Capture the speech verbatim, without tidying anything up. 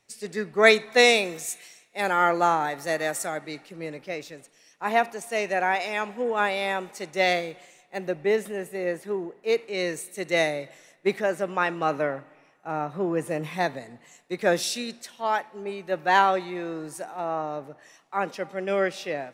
to do great things in our lives at S R B Communications. I have to say that I am who I am today, and the business is who it is today because of my mother, uh, who is in heaven, because she taught me the values of entrepreneurship,